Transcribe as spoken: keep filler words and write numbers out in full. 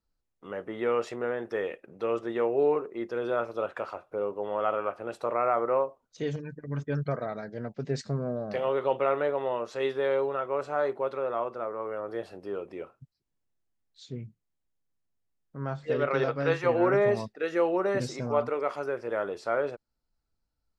Me pillo simplemente dos de yogur y tres de las otras cajas, pero como la relación es todo rara, bro, Sí, es una proporción todo rara, que no puedes como... tengo que comprarme como seis de una cosa y cuatro de la otra, bro, que no tiene sentido, tío. Sí, más que Y me ahí te da rollo para tres desayunar como yogures, tres yogures tres y semanas. cuatro cajas de cereales, ¿sabes?